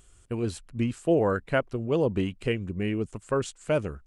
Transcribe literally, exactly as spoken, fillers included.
It was before Captain Willoughby came to me with the first feather.